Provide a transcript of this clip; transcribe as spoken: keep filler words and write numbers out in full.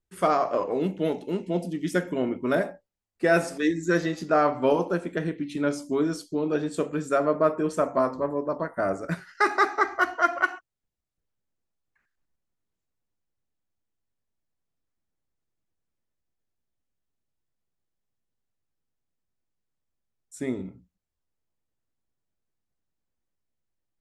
fa- um ponto, um ponto de vista cômico, né? Que às vezes a gente dá a volta e fica repetindo as coisas quando a gente só precisava bater o sapato para voltar para casa. Sim.